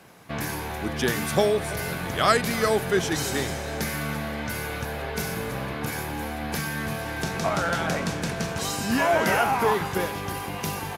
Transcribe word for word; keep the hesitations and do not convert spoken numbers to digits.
with James Holtz and the I D O fishing team. All right. Yeah, oh, that's big fish.